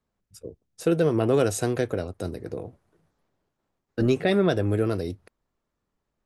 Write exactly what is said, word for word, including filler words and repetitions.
そう。それでも窓ガラスさんかいくらい割ったんだけど、にかいめまで無料なんだよ。